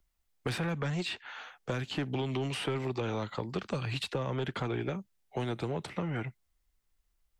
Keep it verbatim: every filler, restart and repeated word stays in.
Mesela ben hiç, belki bulunduğumuz serverda alakalıdır da, hiç daha Amerikalıyla oynadığımı hatırlamıyorum.